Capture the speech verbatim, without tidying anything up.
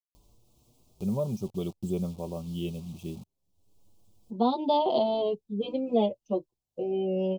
Senin var mı çok böyle kuzenin falan, yeğenin bir şeyin? Ben de e, kuzenimle çok e,